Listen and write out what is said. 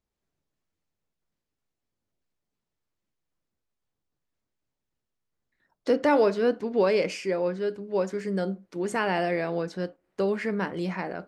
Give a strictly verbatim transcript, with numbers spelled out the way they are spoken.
对，但我觉得读博也是，我觉得读博就是能读下来的人，我觉得都是蛮厉害的。